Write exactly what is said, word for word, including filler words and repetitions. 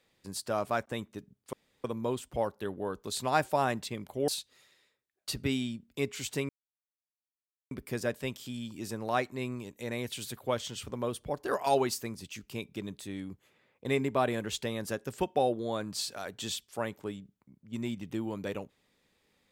and stuff, I think that for the most part they're worthless. And I find Tim Corson to be interesting because I think he is enlightening and answers the questions for the most part. There are always things that you can't get into, and anybody understands that. The football ones, uh, just frankly, you need to do them. They don't